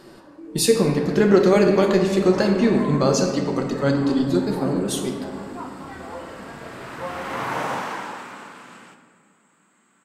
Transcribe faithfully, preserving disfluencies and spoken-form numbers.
I secondi potrebbero trovare di qualche difficoltà in più in base al tipo particolare di utilizzo che fanno dello suite.